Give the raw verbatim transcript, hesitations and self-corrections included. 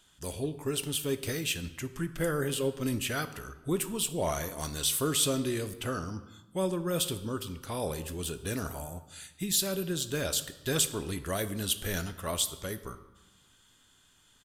the whole Christmas vacation to prepare his opening chapter, which was why, on this first Sunday of term, while the rest of Merton College was at dinner hall, he sat at his desk, desperately driving his pen across the paper.